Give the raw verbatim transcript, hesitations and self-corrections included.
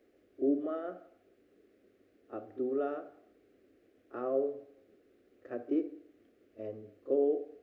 Umar Abdullah Al Khatib and Goh